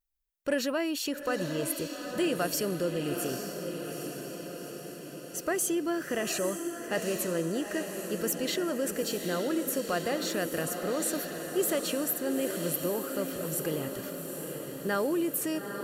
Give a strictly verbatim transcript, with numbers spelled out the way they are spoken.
проживающих в подъезде, да и во всем доме людей. «Спасибо, хорошо», — ответила Ника и поспешила выскочить на улицу подальше от расспросов и сочувственных вздохов, взглядов. На улице